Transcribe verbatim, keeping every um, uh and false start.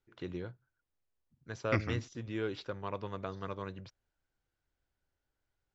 geliyor. Hı Mesela hı. Messi diyor işte Maradona, ben Maradona gibi